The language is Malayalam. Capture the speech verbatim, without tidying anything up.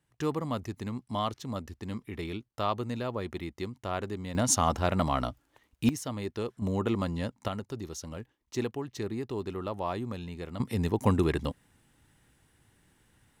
ഒക്ടോബർ മധ്യത്തിനും മാർച്ച് മധ്യത്തിനും ഇടയിൽ താപനില വൈപരീത്യം താരതമ്യേന സാധാരണമാണ്, ഈ സമയത്ത് മൂടൽമഞ്ഞ്, തണുത്ത ദിവസങ്ങൾ, ചിലപ്പോൾ ചെറിയ തോതിലുള്ള വായുമലിനീകരണം എന്നിവ കൊണ്ടുവരുന്നു.